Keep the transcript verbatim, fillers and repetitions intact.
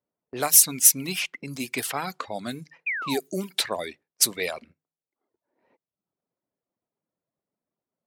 Lass uns nicht in die Gefahr kommen, dir untreu zu werden.